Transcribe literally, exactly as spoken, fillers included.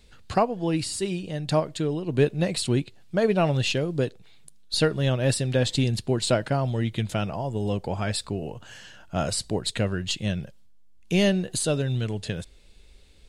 probably see and talk to a little bit next week. Maybe not on the show, but certainly on S M T N sports dot com, where you can find all the local high school uh, sports coverage in in southern Middle Tennessee.